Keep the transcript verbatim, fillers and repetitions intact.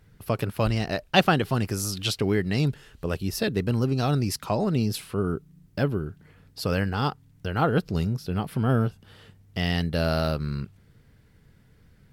fucking funny. I, I find it funny because it's just a weird name. But like you said, they've been living out in these colonies forever. So they're not they're not Earthlings. They're not from Earth. And um,